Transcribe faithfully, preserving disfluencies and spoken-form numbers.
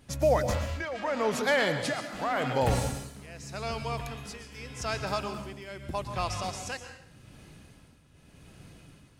Sports, Neil Reynolds and Jeff Reinebold. Yes, hello and welcome to the Inside the Huddle video podcast. Our second.